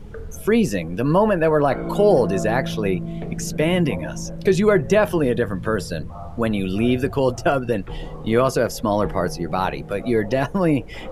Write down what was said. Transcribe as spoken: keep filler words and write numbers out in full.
freezing. The moment that we're like cold is actually expanding us. Because you are definitely a different person when you leave the cold tub than you also have smaller parts of your body, but you're definitely